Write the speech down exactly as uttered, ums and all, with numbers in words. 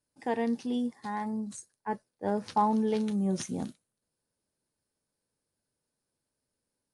Currently hangs at the Foundling Museum.